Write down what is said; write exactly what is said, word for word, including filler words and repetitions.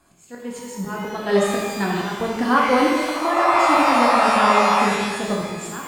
Services bago mag alas tres ng hapon kahapon, marami siya talagang tawag sa pag-usap